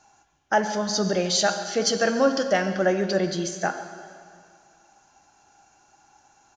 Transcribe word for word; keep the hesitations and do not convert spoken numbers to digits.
Alfonso Brescia fece per molto tempo l'aiuto regista.